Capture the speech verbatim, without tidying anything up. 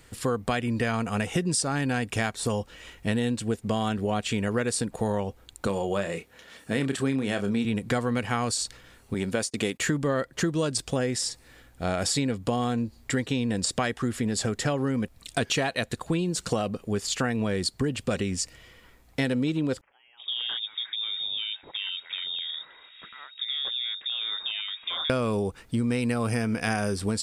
for biting down on a hidden cyanide capsule and ends with Bond watching a reticent Quarrel go away. In between, we have a meeting at Government House. We investigate True, Bar- True Blood's place, uh, a scene of Bond drinking and spy-proofing his hotel room, a chat at the Queen's Club with Strangway's bridge buddies, and a meeting with... Oh, you may know him as Winston